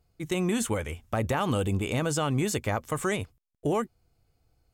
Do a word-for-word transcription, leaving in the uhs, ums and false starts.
Everything newsworthy by downloading the Amazon Music app for free or